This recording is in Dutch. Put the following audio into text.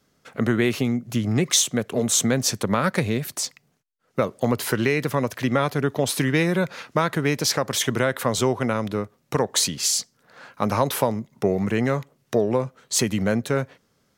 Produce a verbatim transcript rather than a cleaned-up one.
Een beweging die niks met ons mensen te maken heeft? Wel, om het verleden van het klimaat te reconstrueren, maken wetenschappers gebruik van zogenaamde proxies. Aan de hand van boomringen, pollen, sedimenten